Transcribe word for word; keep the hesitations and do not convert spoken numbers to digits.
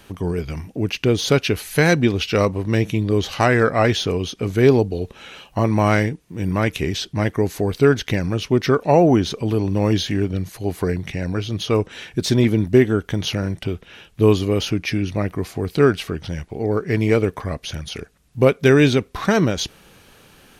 algorithm, which does such a fabulous job of making those higher I S Os available on my, in my case, Micro Four Thirds cameras, which are always a little noisier than full-frame cameras, and so it's an even bigger concern to those of us who choose Micro Four Thirds, for example, or any other crop sensor. But there is a premise